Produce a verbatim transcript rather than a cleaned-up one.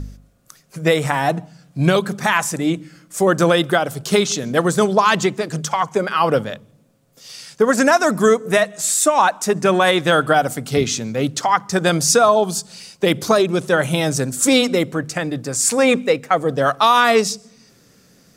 They had no capacity for delayed gratification. There was no logic that could talk them out of it. There was another group that sought to delay their gratification. They talked to themselves. They played with their hands and feet. They pretended to sleep. They covered their eyes.